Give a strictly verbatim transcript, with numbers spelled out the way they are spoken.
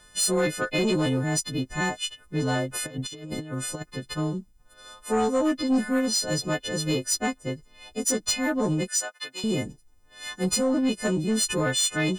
Sorry for anyone who has to be patched, relied Fred J in a reflective tone. For although it didn't hurt us as much as we expected, it's a terrible mix-up to be in. Until we become used to our strength